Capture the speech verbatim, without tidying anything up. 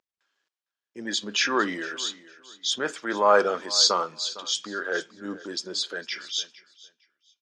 In his mature years, Smith relied on his sons to spearhead new business ventures.